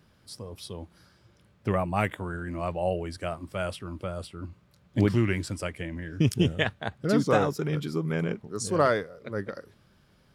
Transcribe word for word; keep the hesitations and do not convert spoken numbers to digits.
stuff. So throughout my career, you know, I've always gotten faster and faster, including Would, since I came here. Yeah, yeah. two thousand inches a minute. That's yeah. what I like. I,